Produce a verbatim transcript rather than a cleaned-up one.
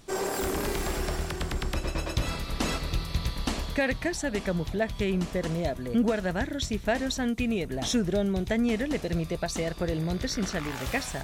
Carcasa de camuflaje impermeable, guardabarros y faros antiniebla. Su dron montañero le permite pasear por el monte sin salir de casa.